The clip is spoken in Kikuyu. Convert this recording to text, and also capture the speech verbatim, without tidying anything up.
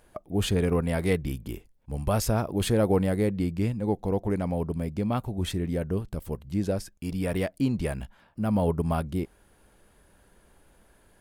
gũcererwo nĩ agendi aingĩ. Mombasa gũceragwo nĩ agendi aingĩ nĩ gũkorwo kũrĩ na maũndũ maingĩ ma kũgucĩrĩria andũ ta Fort Jesus, iria rĩa Indian na maũndũ mangĩ.